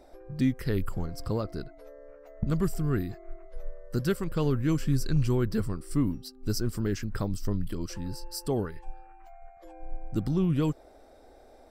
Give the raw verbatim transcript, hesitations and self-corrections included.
D K coins collected. Number three. The different colored Yoshis enjoy different foods. This information comes from Yoshi's story. The blue Yoshi